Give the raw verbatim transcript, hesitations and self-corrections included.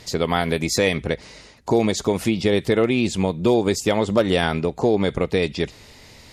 Le domande di sempre: come sconfiggere il terrorismo, dove stiamo sbagliando, come proteggerci.